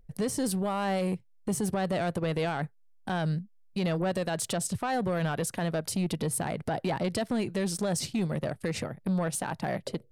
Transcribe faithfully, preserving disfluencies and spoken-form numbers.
this is why this is why they are the way they are. Um, you know, whether that's justifiable or not is kind of up to you to decide. But yeah, it definitely, there's less humor there for sure and more satire to